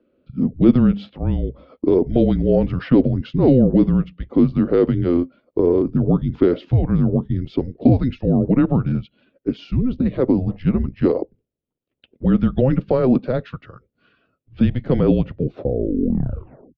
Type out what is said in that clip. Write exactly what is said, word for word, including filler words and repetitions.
whether it's through uh, mowing lawns or shoveling snow, or whether it's because they're having a uh, they're working fast food, or they're working in some clothing store, or whatever it is. As soon as they have a legitimate job where they're going to file a tax return, they become eligible for